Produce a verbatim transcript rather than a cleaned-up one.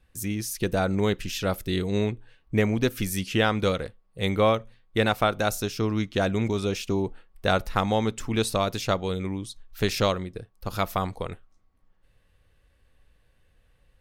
زیست که در نوع پیشرفته اون نمود فیزیکی هم داره. انگار یه نفر دستش رو روی گلوم گذاشته و در تمام طول ساعت شبانه روز فشار میده تا خفم کنه.